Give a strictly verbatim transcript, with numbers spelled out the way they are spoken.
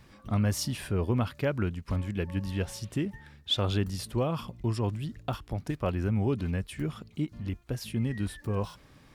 Un massif remarquable du point de vue de la biodiversité, chargé d'histoire, aujourd'hui arpenté par les amoureux de nature et les passionnés de sport.